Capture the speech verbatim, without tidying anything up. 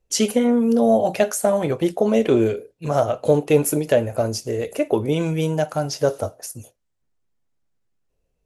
次元のお客さんを呼び込める、まあ、コンテンツみたいな感じで、結構ウィンウィンな感じだったんですね。